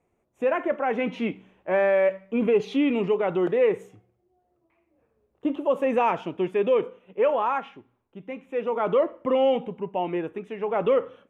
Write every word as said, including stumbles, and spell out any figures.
Será que é pra gente é, investir num jogador desse? O que, que vocês acham, torcedores? Eu acho que tem que ser jogador pronto pro Palmeiras, tem que ser jogador